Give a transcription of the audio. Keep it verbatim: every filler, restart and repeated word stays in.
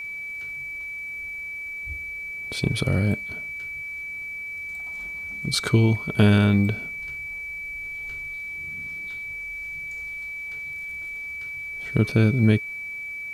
Seems alright. That's cool. And rotate and make